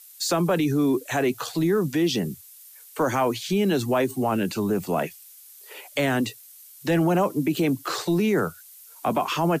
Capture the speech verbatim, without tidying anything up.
somebody who had a clear vision for how he and his wife wanted to live life, and then went out and became clear about how much